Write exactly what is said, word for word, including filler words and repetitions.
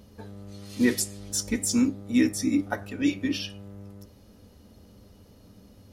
Nebst Skizzen hielt sie akribisch